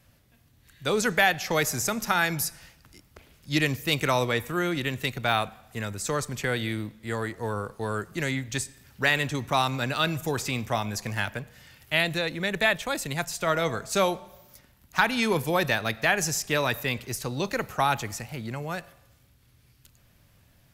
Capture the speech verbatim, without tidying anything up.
Those are bad choices. Sometimes you didn't think it all the way through. You didn't think about, you know, the source material. You, or, or, or you know, you just ran into a problem, an unforeseen problem. This can happen, and uh, you made a bad choice, and you have to start over. So, how do you avoid that? Like, that is a skill, I think, is to look at a project and say, hey, you know what?